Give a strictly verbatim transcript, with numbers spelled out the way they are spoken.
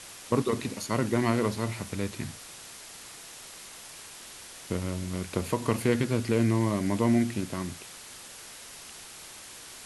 برضو اكيد اسعار الجامعة غير اسعار الحفلات يعني. فتفكر فيها كده هتلاقي ان هو الموضوع ممكن يتعمل.